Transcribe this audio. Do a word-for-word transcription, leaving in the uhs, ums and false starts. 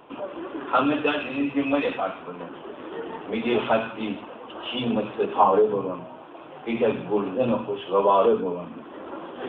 他们家庭就没得法子了，没得法子，起码是讨论不完，比较古人的不是个讨论不完。